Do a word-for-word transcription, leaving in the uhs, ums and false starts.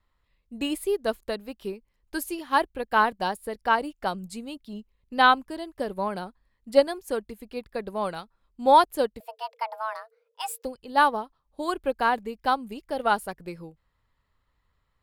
D C ਦਫ਼ਤਰ ਵਿਖੇ ਤੁਸੀਂ ਹਰ ਪ੍ਰਕਾਰ ਦਾ ਸਰਕਾਰੀ ਕੰਮ ਜਿਵੇਂ ਕੀ ਨਾਮਕਰਨ ਕਰਵਾਉਣਾ, ਜਨਮ ਸਰਟੀਫ਼ਿਕੇਟ ਕਢਵਾਉਣਾ, ਮੌਤ ਸਰਟੀਫ਼ਿਕੇਟ ਕਢਵਾਉਣਾ, ਇਸ ਤੋਂ ਇਲਾਵਾ ਹੋਰ ਪ੍ਰਕਾਰ ਦੇ ਕੰਮ ਵੀ ਕਰਵਾ ਸਕਦੇ ਹੋ।